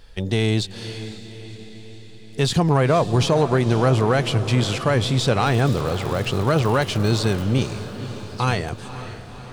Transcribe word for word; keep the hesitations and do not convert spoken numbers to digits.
days is coming right up. We're celebrating the resurrection of Jesus Christ. He said, I am the resurrection. The resurrection is in me. I am.